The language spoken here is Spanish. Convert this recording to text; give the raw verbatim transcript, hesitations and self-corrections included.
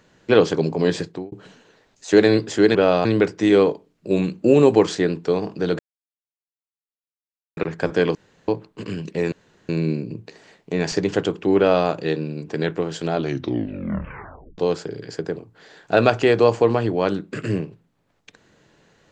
Claro, o sea, como, como dices tú, si hubieran, si hubieran invertido un uno por ciento de lo que es el rescate de los en, en, en hacer infraestructura, en tener profesionales y todo, todo ese, ese tema. Además que de todas formas igual